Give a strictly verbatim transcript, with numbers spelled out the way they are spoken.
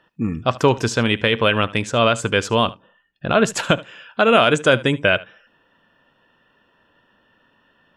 Mm. I've talked to so many people, everyone thinks, oh, that's the best one. And I just, I don't know, I just don't think that.